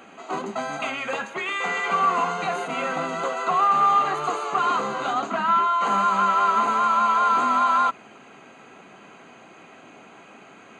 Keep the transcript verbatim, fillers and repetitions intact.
Y defino lo que siento con estas palabras.